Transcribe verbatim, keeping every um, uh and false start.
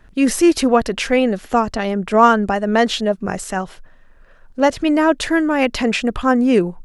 You see to what a train of thought I am drawn by the mention of myself. Let me now turn my attention upon you.